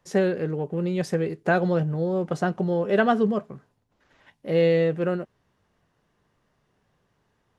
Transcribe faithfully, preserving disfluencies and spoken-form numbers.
ese- el Goku niño se ve- estaba como desnudo, pasaban como, era más de humor, po. Eh, pero no-